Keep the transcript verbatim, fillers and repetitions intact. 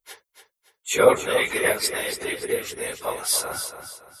Черная грязная прибрежная полоса.